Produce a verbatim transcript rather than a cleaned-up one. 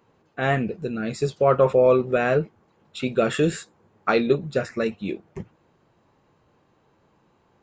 And the nicest part of all, Val, she gushes, I look just like you.